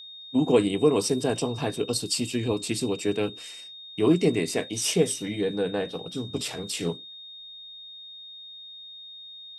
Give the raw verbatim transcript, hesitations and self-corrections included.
如果你问我现在的状态，就二十七岁后，其实我觉得有一点点像一切随缘的那种，就不强求。